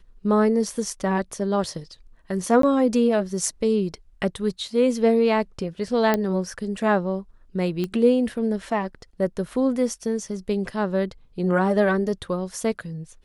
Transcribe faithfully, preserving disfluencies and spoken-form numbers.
minus the stats allotted, and some idea of the speed at which these very active little animals can travel may be gleaned from the fact that the full distance has been covered in rather under twelve seconds.